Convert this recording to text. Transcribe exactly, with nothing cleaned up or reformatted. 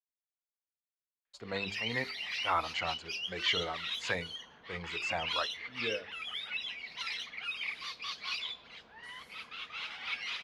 to maintain it. God, I'm trying to make sure that I'm saying things that sound right. Yeah.